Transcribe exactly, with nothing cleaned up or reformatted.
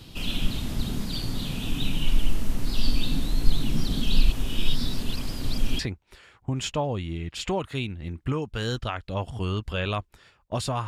Hun står i et stort grin, en blå badedragt og røde briller. Og så